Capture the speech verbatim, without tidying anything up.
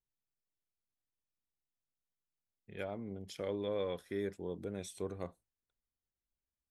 يا عم ان شاء الله خير وربنا يسترها.